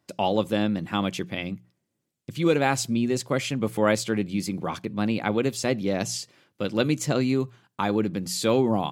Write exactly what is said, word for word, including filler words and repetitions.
all of them and how much you're paying? If you would have asked me this question before I started using Rocket Money, I would have said yes. But let me tell you, I would have been so wrong.